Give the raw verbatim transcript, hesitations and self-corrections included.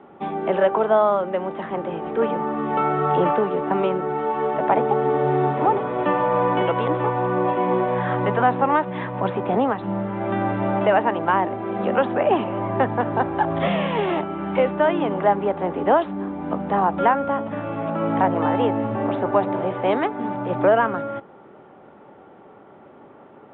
El recuerdo de mucha gente es tuyo. Y el tuyo también, ¿te parece? Bueno, ¿te lo pienso? De todas formas, por si te animas. Te vas a animar, yo lo sé. Estoy en Gran Vía treinta y dos, octava planta, Radio Madrid, por supuesto, F M, y el programa